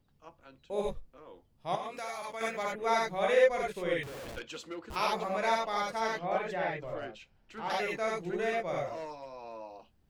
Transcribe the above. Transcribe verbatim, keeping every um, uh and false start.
ओह, हम त अपन बटुआ घरे पर छोड़ि दो। आब हमरा पाछा घर जाय पड़त। आ एतऽ घुरे पर